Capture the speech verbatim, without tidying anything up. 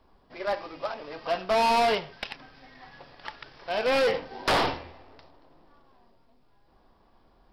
Pira gue dulu aja. Standby. Ready.